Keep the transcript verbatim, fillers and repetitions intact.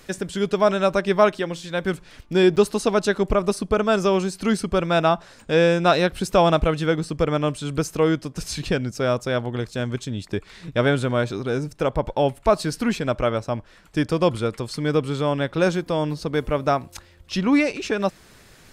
Jestem przygotowany na takie walki, ja muszę się najpierw y, dostosować jako, prawda, Superman, założyć strój Supermana, y, na, jak przystała na prawdziwego Supermana, no przecież bez stroju to te trzykieny, co ja, co ja w ogóle chciałem wyczynić, ty. Ja wiem, że moja siostra jest w trapa... O, patrzcie, strój się naprawia sam, ty, to dobrze, to w sumie dobrze, że on jak leży, to on sobie, prawda, chilluje i się na...